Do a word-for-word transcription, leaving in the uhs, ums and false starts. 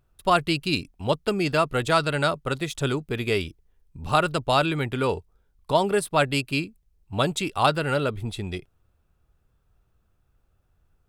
పార్టీకి మొత్తం మీద ప్రజాదరణ, ప్రతిష్ఠలు పెరిగాయి. భారత పార్లమెంటులో కాంగ్రెస్ పార్టీకి మంచి ఆదరణ లభించింది.